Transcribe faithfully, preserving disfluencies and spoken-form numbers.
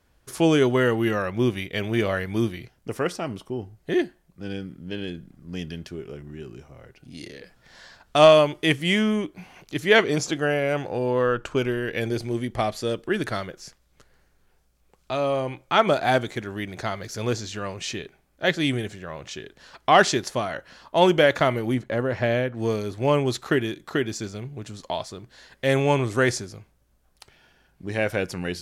fully aware we are a movie, and we are a movie. The first time was cool. Yeah. Then it, then it leaned into it like really hard. Yeah. Um, if you if you have Instagram or Twitter and this movie pops up, read the comments. Um, I'm an advocate of reading the comics unless it's your own shit. Actually, even if it's your own shit. Our shit's fire. Only bad comment we've ever had was one was criti- criticism, which was awesome, and one was racism. We have had some racism